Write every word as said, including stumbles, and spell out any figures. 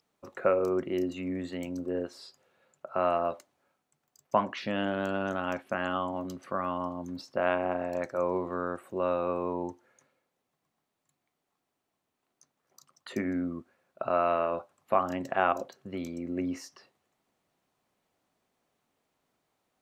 code is using this uh, function I found from Stack Overflow to uh, find out the least